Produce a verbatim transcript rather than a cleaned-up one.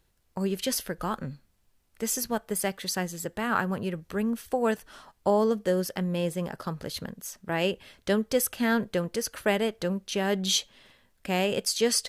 or you've just forgotten. This is what this exercise is about. I want you to bring forth all of those amazing accomplishments, right? Don't discount, don't discredit, don't judge, okay? It's just